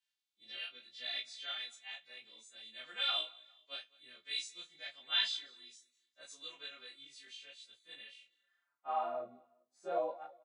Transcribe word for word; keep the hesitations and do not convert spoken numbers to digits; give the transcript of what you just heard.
You know, yeah. with the Jags, Giants, at Bengals. Now, you never know, but, you know, based looking back on last year at least, that's a little bit of an easier stretch to finish. Um, so